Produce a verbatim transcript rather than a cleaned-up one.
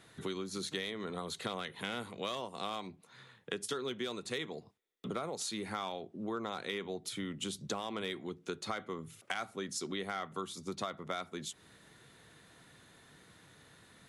if we lose this game. And I was kind of like, huh, well, um, it'd certainly be on the table. But I don't see how we're not able to just dominate with the type of athletes that we have versus the type of athletes